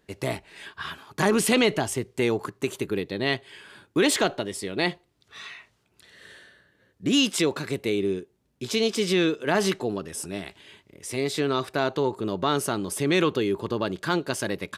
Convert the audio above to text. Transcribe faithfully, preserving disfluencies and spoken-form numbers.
て、あのだいぶ攻めた設定を送ってきてくれてね、嬉しかったですよね。リーチをかけている一日中ラジコもですね、先週のアフタートークのバンさんの攻めろという言葉に感化されて